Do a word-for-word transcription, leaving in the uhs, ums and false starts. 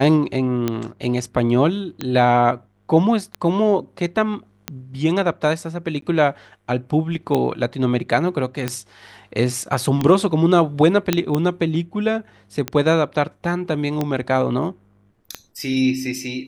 En, en, en español, la, ¿cómo es, cómo, qué tan bien adaptada está esa película al público latinoamericano? Creo que es, es asombroso como una buena peli- una película se puede adaptar tan tan bien a un mercado, ¿no? Sí, sí, sí.